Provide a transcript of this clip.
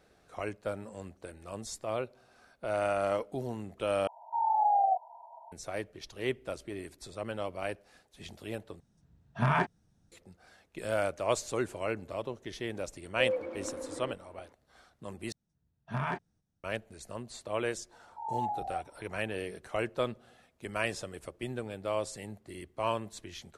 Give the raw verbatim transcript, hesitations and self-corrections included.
Kaltern und dem Nonstal äh, und äh, seid bestrebt, dass wir die Zusammenarbeit zwischen Trient und äh, das soll vor allem dadurch geschehen, dass die Gemeinden besser zusammenarbeiten. Nun bis Gemeinden des Nonstales und der Gemeinde Kaltern gemeinsame Verbindungen da sind, die Bahn zwischen